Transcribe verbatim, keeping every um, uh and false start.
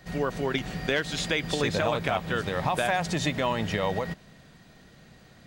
four forty. There's the state police the helicopter. There. How that, fast is he going, Joe? What?